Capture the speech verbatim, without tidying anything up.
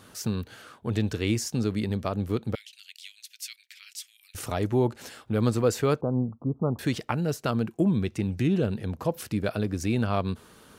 und in Dresden sowie in den baden-württembergischen Regierungsbezirken Karlsruhe und Freiburg. Und wenn man sowas hört, dann geht man natürlich anders damit um, mit den Bildern im Kopf, die wir alle gesehen haben.